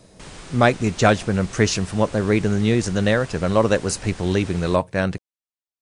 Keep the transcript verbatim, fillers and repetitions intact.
make their judgment impression from what they read in the news and the narrative. And a lot of that was people leaving the lockdown to